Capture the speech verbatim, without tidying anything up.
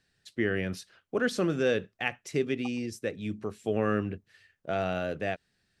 experience, what are some of the activities that you performed uh, that